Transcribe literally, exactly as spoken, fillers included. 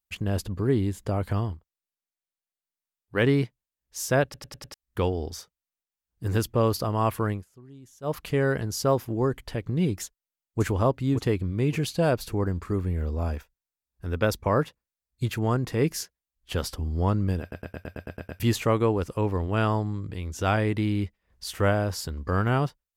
nest breathe dot com. Ready, set, goals. In this post, I'm offering three self-care and self-work techniques which will help you take major steps toward improving your life. And the best part, each one takes just one minute. If you struggle with overwhelm, anxiety, stress, and burnout,